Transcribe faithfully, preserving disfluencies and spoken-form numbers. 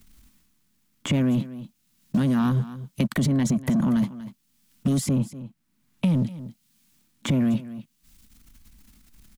Jerry. No jaa, etkö sinä sitten ole? Lucy. En. Jerry.